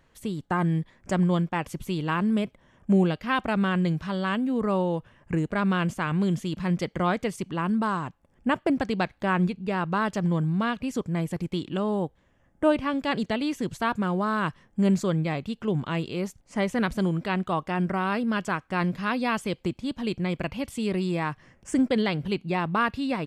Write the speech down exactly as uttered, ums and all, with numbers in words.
สี่ตันจำนวนแปดสิบสี่ล้านเม็ดมูลค่าประมาณ หนึ่งพัน ล้านยูโรหรือประมาณ สามหมื่นสี่พันเจ็ดร้อยเจ็ดสิบ ล้านบาทนับเป็นปฏิบัติการยึดยาบ้าจำนวนมากที่สุดในสถิติโลกโดยทางการอิตาลีสืบทราบมาว่าเงินส่วนใหญ่ที่กลุ่ม ไอ เอส ใช้สนับสนุนการก่อการร้ายมาจากการค้ายาเสพติดที่ผลิตในประเทศซีเรียซึ่งเป็นแหล่งผลิตยาบ้าที่ใหญ่